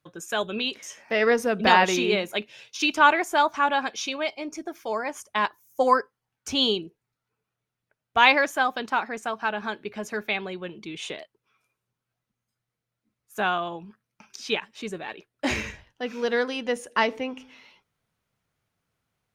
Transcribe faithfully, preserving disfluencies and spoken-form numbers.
to sell the meat. Feyre's a baddie. No, she is. Like, she taught herself how to hunt. She went into the forest at fourteen by herself and taught herself how to hunt because her family wouldn't do shit. So, yeah, she's a baddie. Like, literally this, I think